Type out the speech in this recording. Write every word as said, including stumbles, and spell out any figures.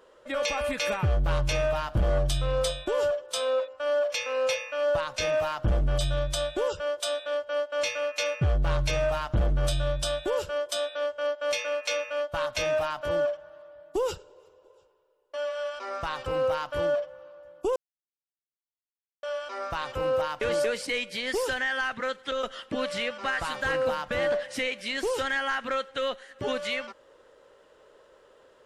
Deu pra ficar. Papo, papo. Uh. Papo, papo. Uh. Papo, papo. Uh. Papo, papo. Uh. Papo, papo. Eu, eu cheio de sono, ela brotou por debaixo da coberta. Cheio de sono, ela brotou por debaixo.